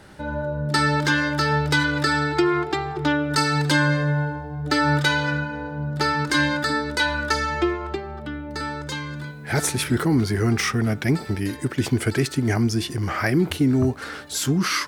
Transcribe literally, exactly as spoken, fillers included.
Herzlich willkommen. Sie hören Schöner Denken. Die üblichen Verdächtigen haben sich im Heimkino Sush